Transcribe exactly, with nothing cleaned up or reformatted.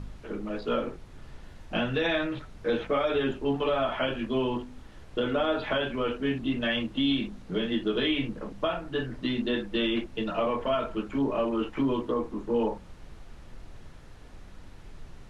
myself. And then, as far as Umrah, Hajj goes, the last Hajj was twenty nineteen, when it rained abundantly that day in Arafat for two hours, two o'clock to four.